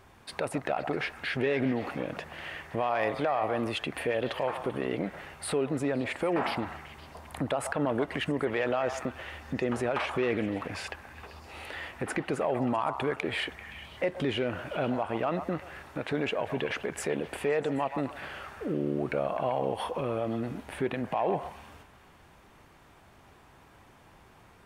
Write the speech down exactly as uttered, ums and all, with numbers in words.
dass sie dadurch schwer genug wird. Weil klar, wenn sich die Pferde drauf bewegen, sollten sie ja nicht verrutschen. Und das kann man wirklich nur gewährleisten, indem sie halt schwer genug ist. Jetzt gibt es auf dem Markt wirklich etliche äh, Varianten, natürlich auch wieder spezielle Pferdematten oder auch ähm, für den Bau.